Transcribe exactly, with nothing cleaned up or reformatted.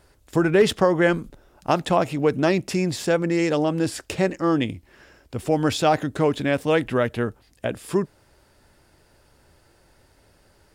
For today's program, I'm talking with nineteen seventy-eight alumnus Ken Ernie, the former soccer coach and athletic director at Fruit.